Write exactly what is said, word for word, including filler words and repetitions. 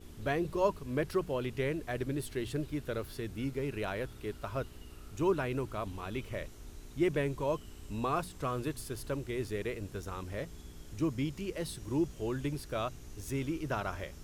Bangkok metropolitan administration کی طرف سے دی گئی رعایت کے تحت جو لائنوں کا مالک ہے، یہ بینکاک ماس ٹرانزٹ سسٹم کے زیر انتظام ہے، جو B T S group holdings کا ذیلی ادارہ ہے۔